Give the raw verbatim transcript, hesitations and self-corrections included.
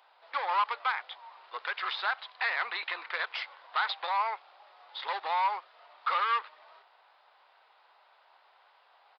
You're up at bat. The pitcher's set, and he can pitch. Fastball, slow ball, curve.